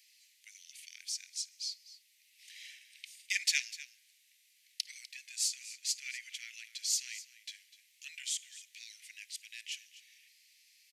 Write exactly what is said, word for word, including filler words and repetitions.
with all the five senses. Intel uh, did this uh, study, which I like to cite to underscore the power of an exponential.